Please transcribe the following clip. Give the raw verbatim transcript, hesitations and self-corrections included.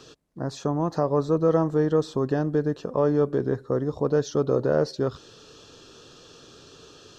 از شما تقاضا دارم وی را سوگند بده که آیا بدهکاری خودش را داده است یا خیر.